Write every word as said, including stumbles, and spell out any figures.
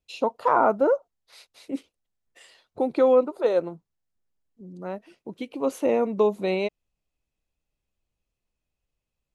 Chocada com o que eu ando vendo, né? O que que você andou vendo?